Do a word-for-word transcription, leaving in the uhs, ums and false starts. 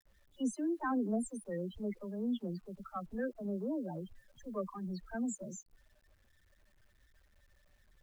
He soon found it necessary to make arrangements with a carpenter and a wheelwright to work on his premises.